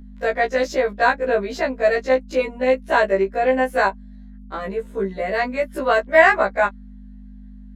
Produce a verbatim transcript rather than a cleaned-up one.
सप्तकाच्या शेवटाक रविशंकराचें चेन्नयत सादरीकरण आसा आनी फुडले रांगेंत सुवात मेळ्ळ्या म्हाका.